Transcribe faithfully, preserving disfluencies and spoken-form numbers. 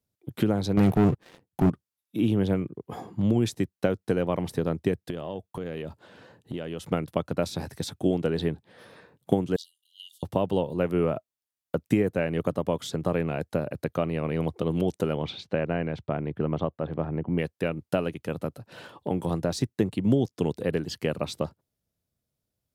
kyllähän se niin kuin, kun ihmisen muistit täyttelee varmasti jotain tiettyjä aukkoja ja, ja jos mä nyt vaikka tässä hetkessä kuuntelisin, kuuntelisin Pablo-levyä tietäen joka tapauksessa sen tarina, että, että Kanye on ilmoittanut muuttelemansa sitä ja näin edespäin, niin kyllä mä saattaisin vähän niin kuin miettiä tälläkin kertaa, että onkohan tämä sittenkin muuttunut edelliskerrasta.